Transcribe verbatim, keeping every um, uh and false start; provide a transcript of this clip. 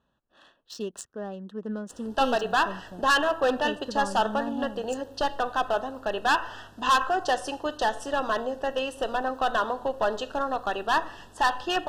she exclaimed with the most engaging धान quintal पिछा सर्वनिम्न तीन हजार टंका प्रदान करिबा भाग चाषी को चाषीर मान्यता दे सेमानक नाम को पंजीकरण करिबा साठ